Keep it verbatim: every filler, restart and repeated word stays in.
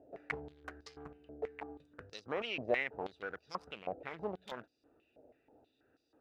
There's many examples where the customer comes into contact